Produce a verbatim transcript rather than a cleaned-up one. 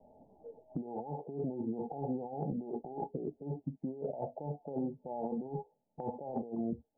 Le rocher mesure environ de haut et est situé à Castelfidardo en Sardaigne.